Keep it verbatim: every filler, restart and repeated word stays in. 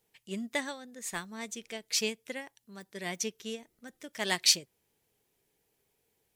ಇಂತಹ ಒಂದು ಸಾಮಾಜಿಕ ಕ್ಷೇತ್ರ ಮತ್ತು ರಾಜಕೀಯ ಮತ್ತು ಕಲಾಕ್ಷೇತ್ರ